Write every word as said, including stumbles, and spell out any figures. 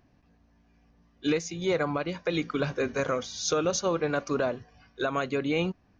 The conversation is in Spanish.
Le siguieron varias películas de terror solo sobrenatural, la mayoría incluso